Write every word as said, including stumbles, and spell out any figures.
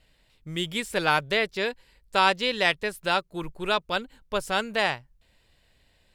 मिगी सलादै च ताजे लैट्टस दा कुरकुरापन पसंद ऐ।